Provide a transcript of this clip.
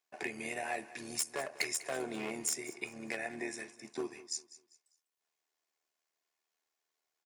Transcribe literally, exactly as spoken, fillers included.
la primera alpinista estadounidense en grandes altitudes.